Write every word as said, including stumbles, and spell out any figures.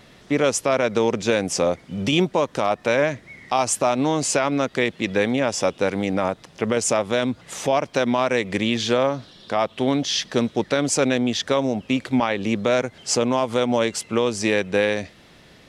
Starea de urgență. Din păcate, asta nu înseamnă că epidemia s-a terminat. Trebuie să avem foarte mare grijă că atunci când putem să ne mișcăm un pic mai liber, să nu avem o explozie de